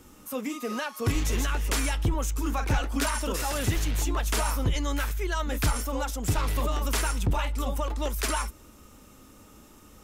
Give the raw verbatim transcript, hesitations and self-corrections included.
Sowitym, na co liczysz? Na co? Jaki masz kurwa kalkulator? Całe życie trzymać fason, ino na chwilę my sam są naszą szansą zostawić bajtlą folklor z plac.